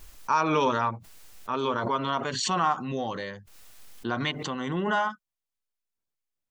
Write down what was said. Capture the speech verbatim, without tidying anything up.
Allora, allora, quando una persona muore, la mettono in una